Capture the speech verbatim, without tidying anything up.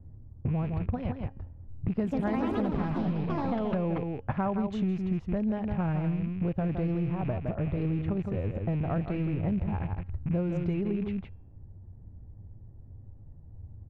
want to plant. Because time is going to pass anyway. So how we choose to spend that time with our daily habits, our daily choices, and our daily impact, those daily